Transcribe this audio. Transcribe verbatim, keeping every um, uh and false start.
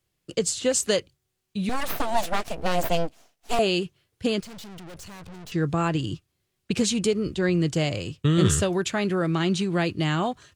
It's just that you're still recognizing, hey, pay attention to what's happening to your body because you didn't during the day. Mm. And so we're trying to remind you right now